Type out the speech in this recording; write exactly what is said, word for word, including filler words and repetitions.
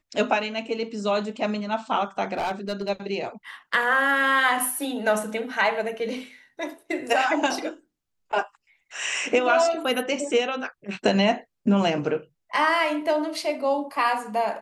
Eu parei naquele episódio que a menina fala que tá grávida do Gabriel. Ah, sim. Nossa, eu tenho raiva daquele episódio. Eu acho que foi da Nossa. terceira ou da quarta, né? Não lembro. Ah, então não chegou o caso da,